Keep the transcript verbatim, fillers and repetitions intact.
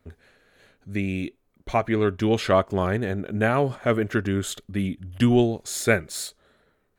the popular DualShock line and now have introduced the DualSense.